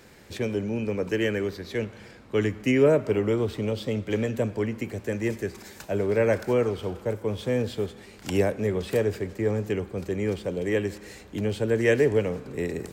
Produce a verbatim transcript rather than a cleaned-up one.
del mundo en materia de negociación colectiva, pero luego si no se implementan políticas tendientes a lograr acuerdos, a buscar consensos y a negociar efectivamente los contenidos salariales y no salariales, bueno, eh,